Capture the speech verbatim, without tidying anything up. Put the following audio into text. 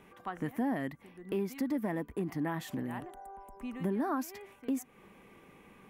The third is to develop internationally. The last is